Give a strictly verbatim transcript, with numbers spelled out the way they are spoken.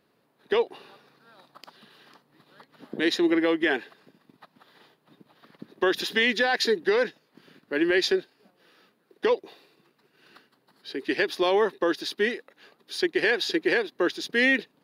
Go. Mason, we're gonna go again. Burst of speed, Jackson, good. Ready, Mason? Go. Sink your hips lower, burst of speed. Sink your hips, sink your hips, burst of speed.